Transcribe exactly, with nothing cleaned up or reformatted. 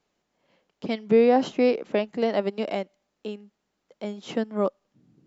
Canberra Street Frankel Avenue and Anson Road